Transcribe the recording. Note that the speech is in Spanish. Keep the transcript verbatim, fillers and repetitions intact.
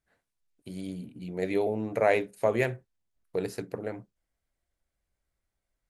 y, y me dio un ride Fabián. ¿Cuál es el problema?